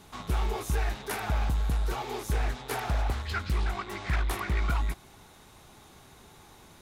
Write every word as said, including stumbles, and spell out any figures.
Dans mon secteur, dans mon secteur, chaque jour on y crève, on y meurt.